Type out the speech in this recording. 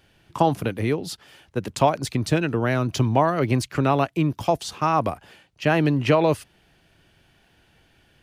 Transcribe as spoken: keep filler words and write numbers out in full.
Confident Heels that the Titans can turn it around tomorrow against Cronulla in Coffs Harbour. Jamin Jolliffe.